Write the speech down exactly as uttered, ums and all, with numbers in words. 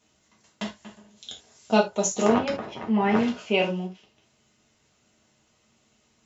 как построить майнинг ферму